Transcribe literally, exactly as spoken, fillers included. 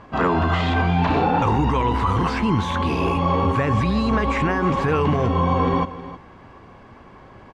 Rudolf Hrušínský ve výjimečném filmu